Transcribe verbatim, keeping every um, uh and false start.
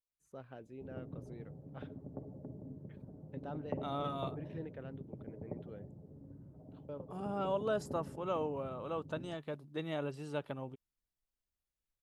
قصة حزينة قصيرة. انت عامل ايه؟ آه بري كلينيكال عندكم كانت دنيته ايه؟ اخويا. آه والله يا اسطى، في أولى و- أولى وتانية كانت الدنيا لذيذة. كانوا